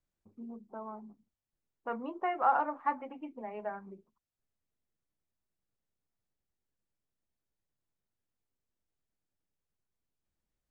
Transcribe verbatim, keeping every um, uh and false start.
أكيد طبعا. طب مين طيب أقرب حد ليكي في العيلة عندك؟